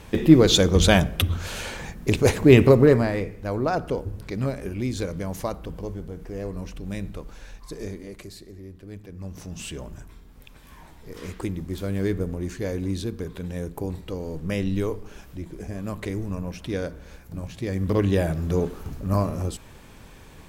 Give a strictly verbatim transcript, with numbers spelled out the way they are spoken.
L'obiettivo è sacrosanto. Il, quindi il problema è, da un lato, che noi l'I S E l'abbiamo fatto proprio per creare uno strumento eh, che evidentemente non funziona, e, e quindi bisognerebbe modificare l'I S E per tenere conto meglio di, eh, no, che uno non stia, non stia imbrogliando, no,